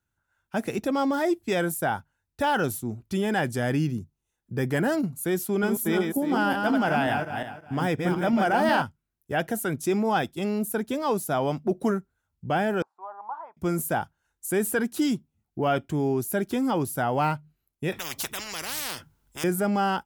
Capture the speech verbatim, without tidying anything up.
Haka ita ma mahaifiyarsa ta rasu tun yana jariri. Daga nan sai sunansa ya koma Ɗan Maraya. Mahaifin Ɗan Maraya ya kasance mawaƙin sarkin Hausawan Ɓukur. Bayan rasuwar mahaifinsa sai sarki wato sarkin Hausawa ya ɗauki Ɗan Maraya ya zama